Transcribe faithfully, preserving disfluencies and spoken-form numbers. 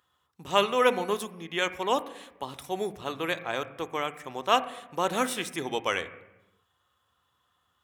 ভালদৰে মনোযোগ নিদিয়াৰ ফলত পাঠসমূহ ভালদৰে আয়ত্ত কৰাৰ ক্ষমতাত বাধাৰ সৃষ্টি হ'ব পাৰে।